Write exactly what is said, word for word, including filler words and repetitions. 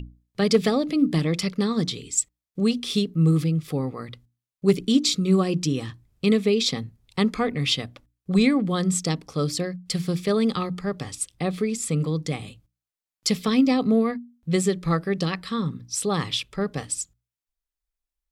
By developing better technologies, we keep moving forward. With each new idea, innovation, and partnership, we're one step closer to fulfilling our purpose every single day. To find out more, visit parker dot com slash purpose.